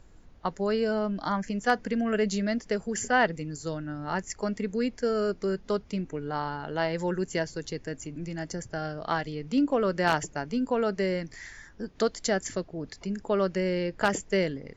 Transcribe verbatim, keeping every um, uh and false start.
Apoi a înființat primul regiment de husari din zonă. Ați contribuit tot timpul la, la evoluția societății din această arie. Dincolo de asta, dincolo de tot ce ați făcut, dincolo de castele,